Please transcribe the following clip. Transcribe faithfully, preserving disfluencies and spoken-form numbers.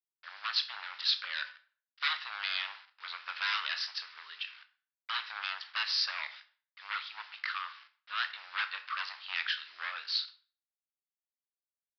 There must be no despair. Faith in man was of the very essence of religion. Faith in man's best self, in what he would become, not in what at present he actually was.